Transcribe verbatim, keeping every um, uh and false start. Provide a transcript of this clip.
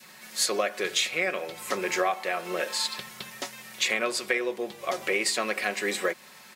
Select a channel from the drop-down list. Channels available are based on the country's regulation.